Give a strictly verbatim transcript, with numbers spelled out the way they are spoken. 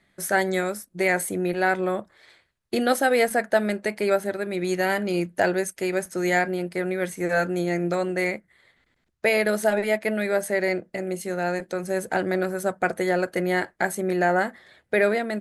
años de asimilarlo y no sabía exactamente qué iba a hacer de mi vida, ni tal vez qué iba a estudiar, ni en qué universidad, ni en dónde, pero sabía que no iba a ser en, en mi ciudad, entonces al menos esa parte ya la tenía asimilada, pero obviamente